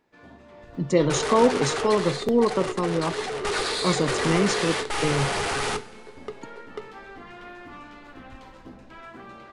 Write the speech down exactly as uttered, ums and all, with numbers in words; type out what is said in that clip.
In teleskoop is folle gefoeliger foar ljocht as it minsklik oog.